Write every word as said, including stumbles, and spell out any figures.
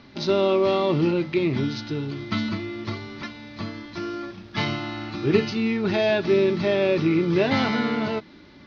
are all against us. But if you haven't had enough,